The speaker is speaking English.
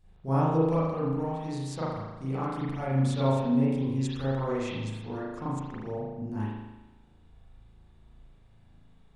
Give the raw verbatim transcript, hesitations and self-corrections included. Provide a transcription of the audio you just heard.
While the butler brought his supper, he occupied himself in making his preparations for a comfortable night.